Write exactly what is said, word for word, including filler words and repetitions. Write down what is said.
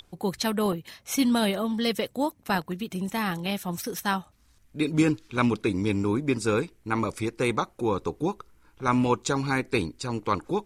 cuộc trao đổi. Xin mời ông Lê Vệ Quốc và quý vị thính giả nghe phóng sự sau. Điện Biên là một tỉnh miền núi biên giới nằm ở phía tây bắc của Tổ quốc, là một trong hai tỉnh trong toàn quốc